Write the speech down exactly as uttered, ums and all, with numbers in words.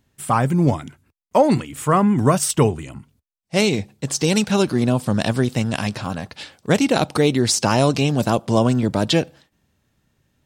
five in one. Only from Rust-Oleum. Hey, it's Danny Pellegrino from Everything Iconic. Ready to upgrade your style game without blowing your budget?